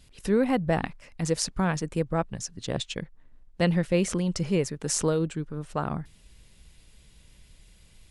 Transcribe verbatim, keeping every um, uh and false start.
He threw her head back, as if surprised at the abruptness of the gesture. Then her face leaned to his with the slow droop of a flower.